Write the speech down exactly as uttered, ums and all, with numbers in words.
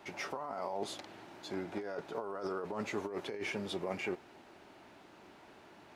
trials to get, or rather a bunch of rotations, a bunch of